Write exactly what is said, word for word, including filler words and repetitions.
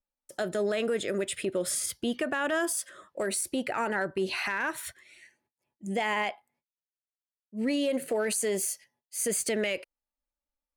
of the language in which people speak about us or speak on our behalf that reinforces systemic